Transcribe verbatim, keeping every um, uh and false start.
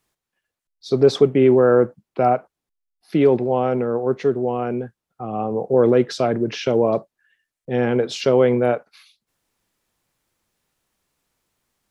So this would be where that field one or orchard one um, or lakeside would show up. And it's showing that